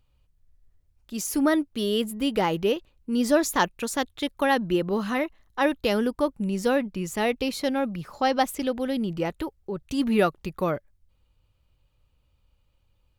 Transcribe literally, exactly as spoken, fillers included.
কিছুমান পিএইচডি গাইডে নিজৰ ছাত্ৰ ছাত্ৰীক কৰা ব্যৱহাৰ আৰু তেওঁলোকক নিজৰ ডিচাৰ্টেশ্যনৰ বিষয় বাছি ল'বলৈ নিদিয়াটো অতি বিৰক্তিকৰ।